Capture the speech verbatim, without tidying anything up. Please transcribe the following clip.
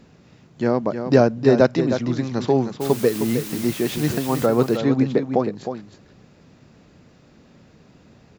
Yeah, but yeah, their, their, their team is losing so so badly, and they should actually send one driver to actually win back points.